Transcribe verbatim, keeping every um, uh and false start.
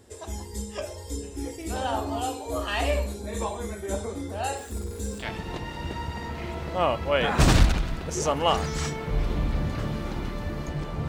Đó là Vũ Hải. Đây bóng thì mình được. Oh, wait. This is unlocked.